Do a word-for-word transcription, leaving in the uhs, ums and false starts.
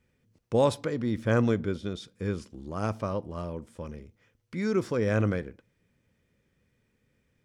Boss Baby Family Business is laugh out loud funny, beautifully animated.